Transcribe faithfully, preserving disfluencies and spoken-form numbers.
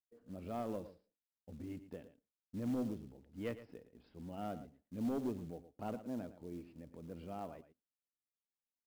nažalost, obitelj. Ne mogu zbog djece, jer su mladi. Ne mogu zbog partnera koji ih ne podržavaju.